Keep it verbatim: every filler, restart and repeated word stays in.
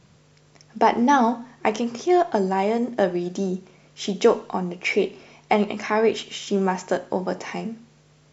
but now I can clear a lion already she joked on the trait and courage she mustered over time